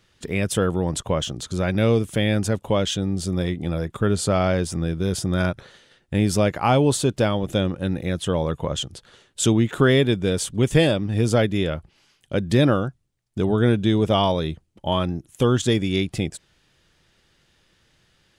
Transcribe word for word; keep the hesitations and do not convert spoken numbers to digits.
to answer everyone's questions, because I know the fans have questions and they, you know, they criticize and they this and that. And he's like, I will sit down with them and answer all their questions. So we created this with him, his idea, a dinner that we're going to do with Ollie on Thursday the eighteenth.